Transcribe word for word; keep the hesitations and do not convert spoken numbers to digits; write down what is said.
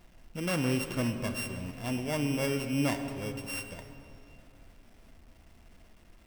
The memories come bustling, and one knows not where to stop.